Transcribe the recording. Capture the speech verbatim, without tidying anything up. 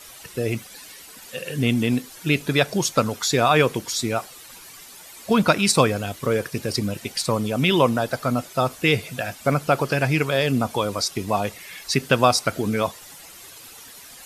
niin, niin liittyviä kustannuksia, ajoituksia. Kuinka isoja nämä projektit esimerkiksi on ja milloin näitä kannattaa tehdä? Kannattaako tehdä hirveän ennakoivasti vai sitten vasta kun jo